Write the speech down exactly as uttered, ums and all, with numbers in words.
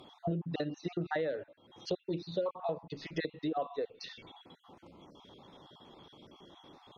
dancing higher. So it sort of defeated the object.